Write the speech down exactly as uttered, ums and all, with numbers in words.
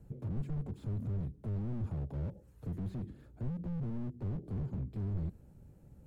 緊張局勢帶嚟降溫效果。據表示，喺東半島舉行敬禮